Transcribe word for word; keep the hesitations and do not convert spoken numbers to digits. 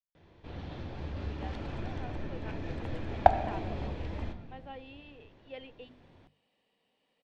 Mas aí, e ele...